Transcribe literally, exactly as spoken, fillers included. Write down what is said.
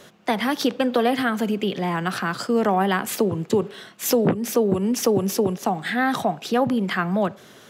แต่ถ้าคิดเป็นตัวเลขทางสถิติแล้วนะคะคือร้อยละ ศูนย์จุดศูนย์ศูนย์ศูนย์ศูนย์สองห้า ของเที่ยวบินทั้งหมด